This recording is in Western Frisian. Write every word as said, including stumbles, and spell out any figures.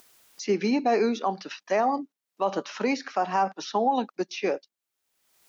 Sy wie by ús om te fertellen wat it Frysk foar har persoanlik betsjut.